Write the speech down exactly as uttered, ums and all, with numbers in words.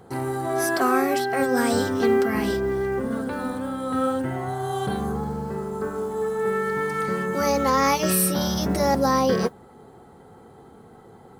Stars are light and bright. When I see the light,